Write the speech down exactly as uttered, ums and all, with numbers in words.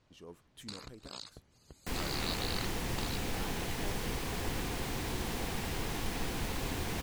of to not pay tax.